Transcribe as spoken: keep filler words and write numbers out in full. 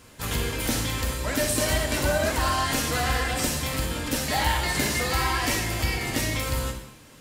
When they said you were high class, that was just a lie.